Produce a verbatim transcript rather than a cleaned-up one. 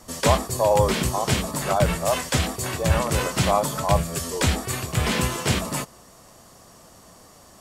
Rock crawlers often dive up, down, and across obstacles.